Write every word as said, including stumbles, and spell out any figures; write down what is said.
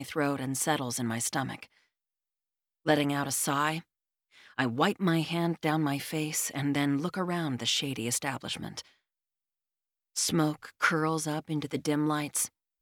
throat and settles in my stomach. Letting out a sigh, I wipe my hand down my face and then look around the shady establishment. Smoke curls up into the dim lights,